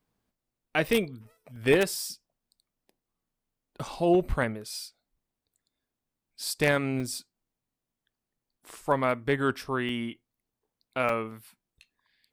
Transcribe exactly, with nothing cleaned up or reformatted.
I think this whole premise stems from a bigger tree of